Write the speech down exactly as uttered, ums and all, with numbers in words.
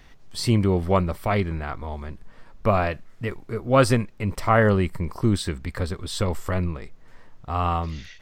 seemed to have won the fight in that moment, but it it wasn't entirely conclusive because it was so friendly. Um,